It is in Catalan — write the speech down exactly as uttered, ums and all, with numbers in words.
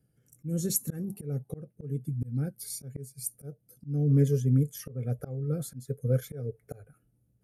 No és estrany que l'acord polític de maig s'hagués estat nou mesos i mig sobre la taula sense poder-se adoptar.